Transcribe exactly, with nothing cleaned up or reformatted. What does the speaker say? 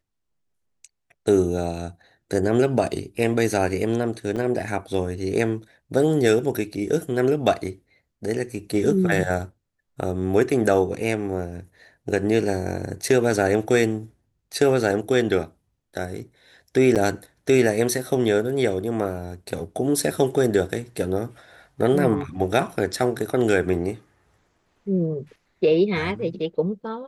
từ ờ, từ năm lớp bảy. Em bây giờ thì em năm thứ năm đại học rồi, thì em vẫn nhớ một cái ký ức năm lớp bảy. Đấy là cái ký ức về Ừ. ờ, ờ, mối tình đầu của em mà gần như là chưa bao giờ em quên, chưa bao giờ em quên được. Đấy, tuy là tuy là em sẽ không nhớ nó nhiều, nhưng mà kiểu cũng sẽ không quên được ấy, kiểu nó nó nằm ở Ừ. một góc ở trong cái con người mình ấy. Ừ. Chị hả, thì Đấy. chị cũng có